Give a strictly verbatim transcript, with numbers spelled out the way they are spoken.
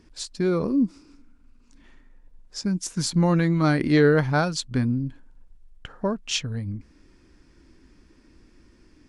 Still, since this morning my ear has been torturing.